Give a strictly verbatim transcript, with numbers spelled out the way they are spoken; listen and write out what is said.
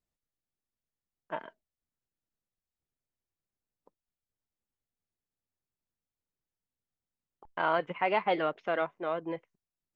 آه، اه دي حاجة حلوة بصراحة، نقعد نضحك.